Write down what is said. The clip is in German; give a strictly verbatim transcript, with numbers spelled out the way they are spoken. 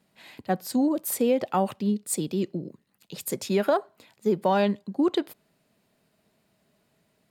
Dazu zählt auch die C D U. Ich zitiere: Sie wollen gute